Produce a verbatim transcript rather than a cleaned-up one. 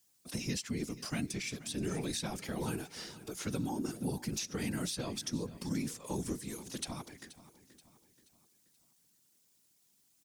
the history of apprenticeships in early South Carolina, but for the moment we'll constrain ourselves to a brief overview of the topic.